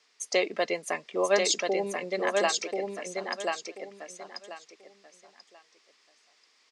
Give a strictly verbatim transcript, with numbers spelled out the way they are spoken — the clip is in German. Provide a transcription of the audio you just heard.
der über den Sankt Lorenz-Strom in den Atlantik entwässert.